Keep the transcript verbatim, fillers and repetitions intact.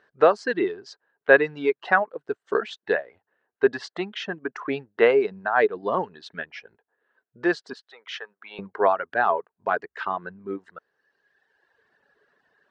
Thus it is that in the account of the first day, the distinction between day and night alone is mentioned, this distinction being brought about by the common movement.